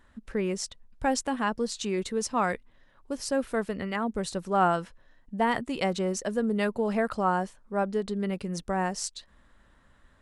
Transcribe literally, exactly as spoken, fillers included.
priest pressed the hapless Jew to his heart with so fervent an outburst of love that the edges of the monocle haircloth rubbed the Dominican's breast.